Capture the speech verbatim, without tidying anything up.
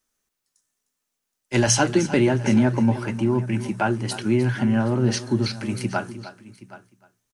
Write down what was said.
El asalto imperial tenía como objetivo principal destruir el generador de escudos principal.